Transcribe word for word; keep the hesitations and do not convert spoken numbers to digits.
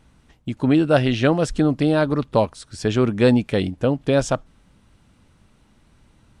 e comida da região, mas que não tenha agrotóxico, seja orgânica aí. Então tem essa